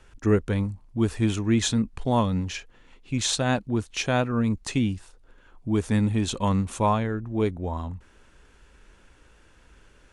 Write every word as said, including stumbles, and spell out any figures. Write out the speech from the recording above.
Dripping with his recent plunge, he sat with chattering teeth within his unfired wigwam.